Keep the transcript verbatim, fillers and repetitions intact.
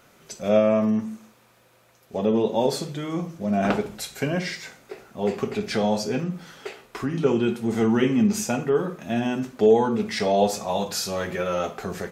Um, what I will also do when I have it finished, I'll put the jaws in, preload it with a ring in the center and bore the jaws out so I get a perfect